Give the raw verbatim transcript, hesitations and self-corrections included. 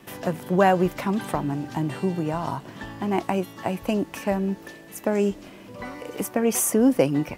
of where we've come from and, and who we are. And I, I, I think um, it's very, it's very soothing